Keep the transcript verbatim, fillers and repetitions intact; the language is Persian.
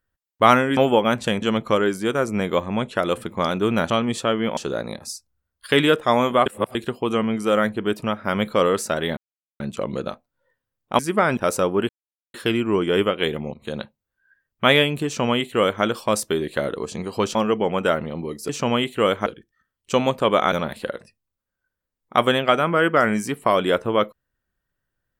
برنامه‌ریزی ما واقعا چه انجام کار زیاد از نگاه ما کلافه کننده و نشان می‌شویم شدنی است. خیلی‌ها تمام وقت و فکر خود را می‌گذارن که بتونن همه کارا رو سریع انجام بدن. اما این تصوری خیلی رویایی و غیر ممکنه. مگر اینکه شما یک راه حل خاص پیدا کرده باشین که خوش آن را با ما در میان بگذارید. شما یک راه حل دارید چون ما تا به الان نکردیم. اولین قدم برای برنامه‌ریزی فعالیت‌ها و